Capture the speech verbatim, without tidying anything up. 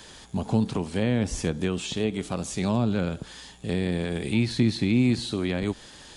uma controvérsia, Deus chega e fala assim, olha, é, isso, isso, isso, e aí o